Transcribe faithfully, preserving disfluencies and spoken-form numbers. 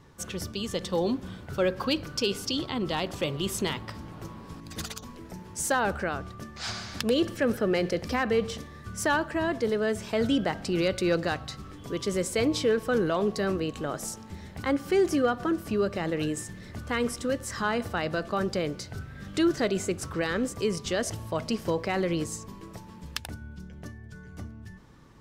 Krispies at home for a quick, tasty and diet-friendly snack. Sauerkraut. Made from fermented cabbage, sauerkraut delivers healthy bacteria to your gut, which is essential for long-term weight loss, and fills you up on fewer calories thanks to its high fiber content. two hundred thirty-six grams is just forty-four calories.